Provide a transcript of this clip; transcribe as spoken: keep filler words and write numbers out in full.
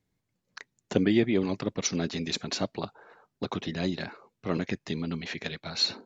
També hi havia un altre personatge indispensable, la cotillaire, però en aquest tema no m'hi ficaré pas.